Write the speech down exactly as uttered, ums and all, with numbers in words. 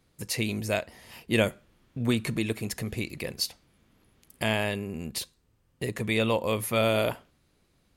the teams that, you know, we could be looking to compete against. And there could be a lot of uh,